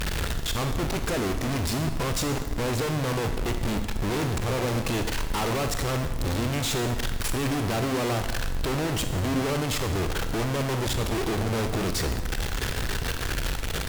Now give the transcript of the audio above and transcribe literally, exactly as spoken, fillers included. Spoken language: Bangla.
সাম্প্রতিককালে তিনি জি পাঁচের পয়জন নামক একটি ওয়েব ধারাবাহিকে আরবাজ খান, রিমি সেন, ফ্রেডি দারুওয়ালা, তনুজ দুরওয়ানি সহ অন্যান্যদের সাথে অভিনয় করেছেন।